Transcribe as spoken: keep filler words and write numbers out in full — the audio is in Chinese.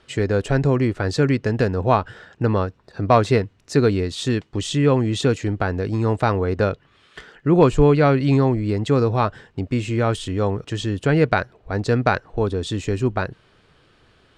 学的穿透率、反射率等等的话，那么很抱歉，这个也是不适用于社群版的应用范围的。如果说要应用于研究的话，你必须要使用就是专业版、完整版或者是学术版。